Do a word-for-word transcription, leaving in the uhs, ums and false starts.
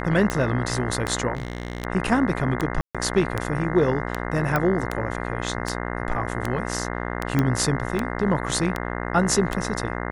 The mental element is also strong. He can become a good public speaker, for he will then have all the qualifications: a powerful voice, human sympathy, democracy, and simplicity.